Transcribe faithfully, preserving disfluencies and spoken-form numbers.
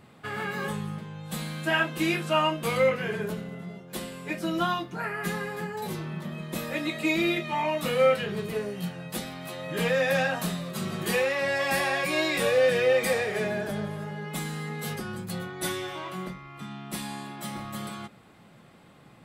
Time keeps on burning. It's a long time, and you keep on learning. Yeah, yeah, yeah, yeah.